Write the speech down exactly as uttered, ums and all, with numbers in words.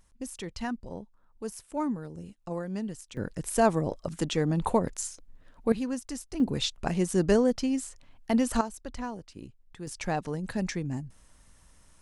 Mister Temple was formerly our minister at several of the German courts, where he was distinguished by his abilities and his hospitality to his traveling countrymen.